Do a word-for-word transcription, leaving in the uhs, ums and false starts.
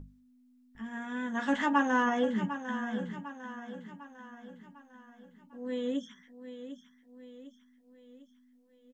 อาแล้วเขาทำอะไรเขาทำอะไรอาทำอะไรทำอะไรทำอะไรทำอะไรอุ๊ยอุ๊ยอุ๊ยอุ๊ยอุ๊ย